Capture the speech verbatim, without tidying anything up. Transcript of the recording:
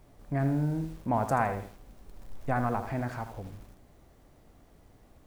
งั้นหมอจ่ายยานอนหลับให้นะครับผม